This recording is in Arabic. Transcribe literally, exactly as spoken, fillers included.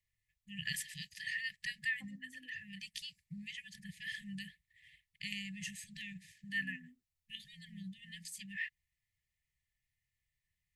وللأسف أكتر حاجة بتوجع إن الناس اللي حواليكي مش بتتفهم ده. آه بيشوفوه ضعف دلع، رغم إن الموضوع نفسي بحت.